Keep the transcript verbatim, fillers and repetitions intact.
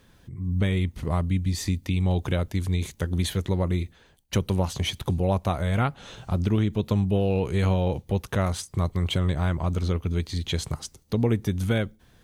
Babe a bé bé cé tímov kreatívnych tak vysvetľovali, čo to vlastne všetko bola tá éra. A druhý potom bol jeho podcast natáčaný I Am Other z roku dvetisícšestnásť. To boli tie dve